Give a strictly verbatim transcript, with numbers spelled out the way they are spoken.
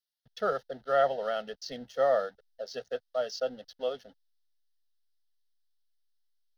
Turf and gravel around it seemed charred, as if hit by a sudden explosion.